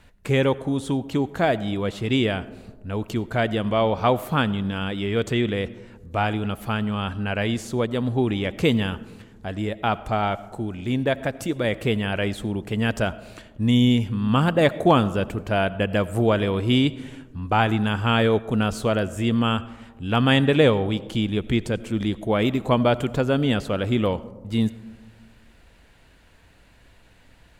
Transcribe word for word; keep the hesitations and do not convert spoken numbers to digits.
Kero kuhusu ukiukaji wa sheria na ukiukaji ambao haufanywi na yeyote yule bali unafanywa na Rais wa Jamhuri ya Kenya aliyeapa kulinda katiba ya Kenya, Rais Uhuru Kenyatta, ni mada ya kwanza tutadadavua leo hii. Mbali na hayo, kuna swala zima la maendeleo. Wiki iliyopita tulikuahidi kwamba tutazamia swala hilo jinsi